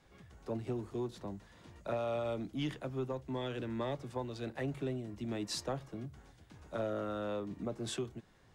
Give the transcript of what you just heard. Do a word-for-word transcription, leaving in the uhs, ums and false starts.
dan heel groot dan. Uh, hier hebben we dat maar in de mate van, er zijn enkelingen die met iets starten. Uh, met een soort